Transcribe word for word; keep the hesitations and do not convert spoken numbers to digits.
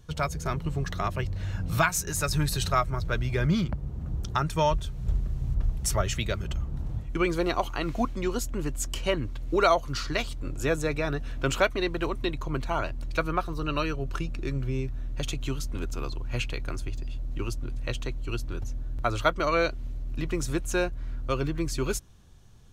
Staatsexamenprüfung Strafrecht. Was ist das höchste Strafmaß bei Bigamie? Antwort: zwei Schwiegermütter. Übrigens, wenn ihr auch einen guten Juristenwitz kennt oder auch einen schlechten, sehr, sehr gerne, dann schreibt mir den bitte unten in die Kommentare. Ich glaube, wir machen so eine neue Rubrik irgendwie, Hashtag Juristenwitz oder so. Hashtag, ganz wichtig. Juristenwitz. Hashtag Juristenwitz. Also schreibt mir eure Lieblingswitze, eure Lieblingsjuristen.